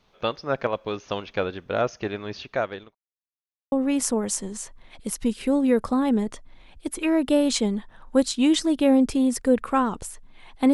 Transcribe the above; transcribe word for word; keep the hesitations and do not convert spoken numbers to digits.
tanto naquela posição de queda de braço que ele não esticava. Ele não... Resources, its peculiar climate, its irrigation, which usually guarantees good crops,